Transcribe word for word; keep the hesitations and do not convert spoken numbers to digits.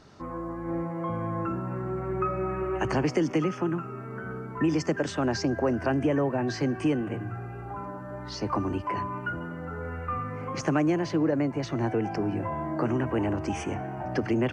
A través del teléfono, miles de personas se encuentran, dialogan, se entienden, se comunican. Esta mañana seguramente ha sonado el tuyo, con una buena noticia. Tu primer